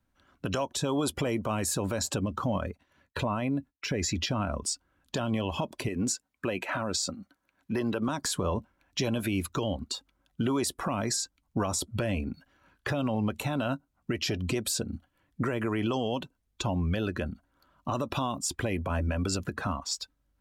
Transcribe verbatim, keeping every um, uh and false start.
The Doctor was played by Sylvester McCoy, Klein, Tracy Childs, Daniel Hopkins, Blake Harrison, Linda Maxwell, Genevieve Gaunt, Louis Price, Russ Bain, Colonel McKenna, Richard Gibson, Gregory Lord, Tom Milligan. Other parts played by members of the cast.